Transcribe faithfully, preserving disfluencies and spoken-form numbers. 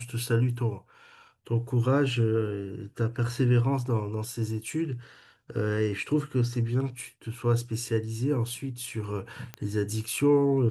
je te salue ton, ton courage, euh, et ta persévérance dans, dans ces études. Euh, et je trouve que c'est bien que tu te sois spécialisé ensuite sur euh, les addictions,